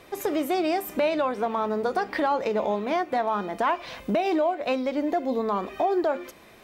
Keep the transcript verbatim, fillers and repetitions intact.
Viserys, Baelor zamanında da kral eli olmaya devam eder. Baelor ellerinde bulunan on dört